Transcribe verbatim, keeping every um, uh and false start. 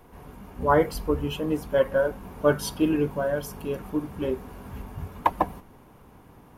White's position is better, but still requires careful play.